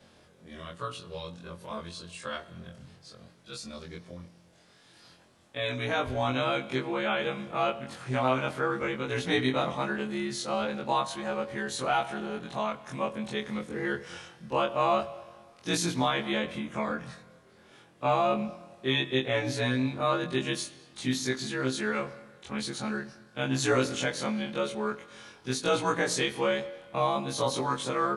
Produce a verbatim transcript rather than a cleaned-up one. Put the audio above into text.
You know, first of all, obviously it's tracking it. So just another good point. And we have one uh, giveaway item. Uh, we don't have enough for everybody, but there's maybe about a hundred of these uh, in the box we have up here. So after the, the talk, come up and take them if they're here. But uh, this is my V I P card. Um, it, it ends in uh, the digits two six zero zero, twenty-six hundred. And the zero is the checksum, and it does work. This does work at Safeway. Um, this also works at our